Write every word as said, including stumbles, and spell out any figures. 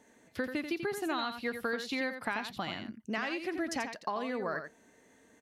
for fifty percent off your first year of Crash Plan. Now you can protect all your work.